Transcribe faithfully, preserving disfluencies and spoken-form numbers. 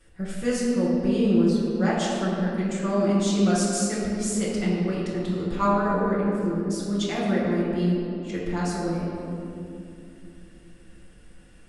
Her physical being was wrenched from her control, and she must simply sit and wait until the power or influence, whichever it might be, should pass away.